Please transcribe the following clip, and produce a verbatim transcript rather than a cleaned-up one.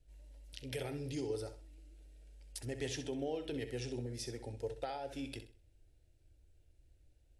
grandiosa. Mi è piaciuto molto, mi è piaciuto come vi siete comportati, che